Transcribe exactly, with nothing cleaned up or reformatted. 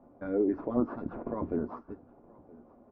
is one such province.